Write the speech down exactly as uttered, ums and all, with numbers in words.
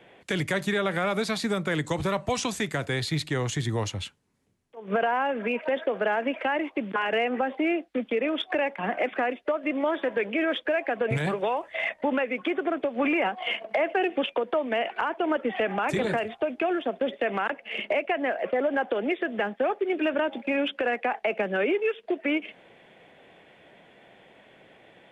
Τελικά, κυρία Λαγαρά, δεν σας είδαν τα ελικόπτερα. Πώς σωθήκατε εσείς και ο σύζυγός σας? Το βράδυ, χθες το βράδυ, χάρη στην παρέμβαση του κυρίου Σκρέκα. Ευχαριστώ δημόσια τον κύριο Σκρέκα, τον ναι. Υπουργό, που με δική του πρωτοβουλία έφερε φουσκωτό με άτομα της ΕΜΑΚ. Ευχαριστώ και όλους αυτούς της ΕΜΑΚ. Έκανε, θέλω να τονίσω την ανθρώπινη πλευρά του κυρίου Σκρέκα. Έκανε ο ίδιος σκουπί.